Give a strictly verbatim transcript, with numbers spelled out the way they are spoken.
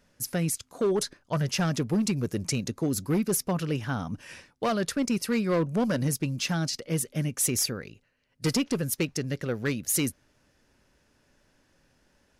faced court on a charge of wounding with intent to cause grievous bodily harm, while a twenty-three-year-old woman has been charged as an accessory. Detective Inspector Nicola Reeves says